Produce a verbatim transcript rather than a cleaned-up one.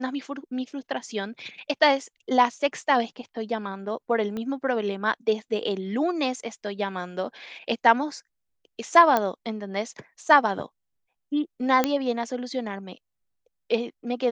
mi fru- mi frustración. Esta es la sexta vez que estoy llamando por el mismo problema. Desde el lunes estoy llamando. Estamos es sábado, ¿entendés? Sábado. Y nadie viene a solucionarme. Eh, me quedé